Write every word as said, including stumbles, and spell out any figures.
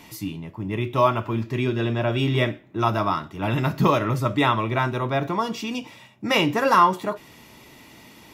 Insigne, quindi ritorna poi il trio delle meraviglie là davanti, l'allenatore lo sappiamo, il grande Roberto Mancini, mentre l'Austria